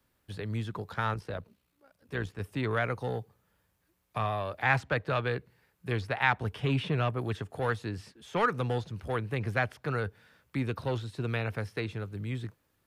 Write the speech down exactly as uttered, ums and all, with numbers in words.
there's a musical concept. There's the theoretical uh, aspect of it. There's the application of it, which, of course, is sort of the most important thing because that's going to be the closest to the manifestation of the music